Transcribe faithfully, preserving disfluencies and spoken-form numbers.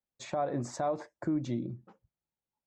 shot in South Coogee.